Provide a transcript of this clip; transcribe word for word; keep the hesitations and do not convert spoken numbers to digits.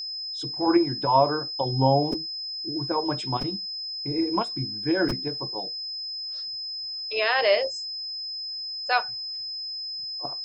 supporting your daughter alone without much money? It must be very difficult. Yeah, it is. So.